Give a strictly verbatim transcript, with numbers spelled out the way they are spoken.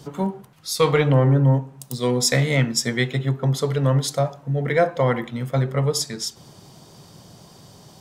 campo sobrenome no Zoho C R M. Você vê que aqui o campo sobrenome está como obrigatório, que nem eu falei para vocês.